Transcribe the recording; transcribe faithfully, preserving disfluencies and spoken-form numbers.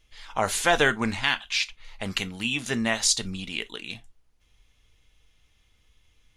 are feathered when hatched and can leave the nest immediately.